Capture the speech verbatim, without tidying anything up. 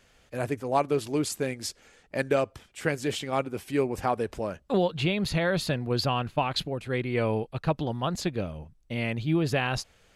And I think a lot of those loose things end up transitioning onto the field with how they play. Well, James Harrison was on Fox Sports Radio a couple of months ago, and he was asked